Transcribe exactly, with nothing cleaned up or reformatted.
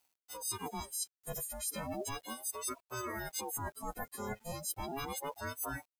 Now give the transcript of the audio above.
For the first time,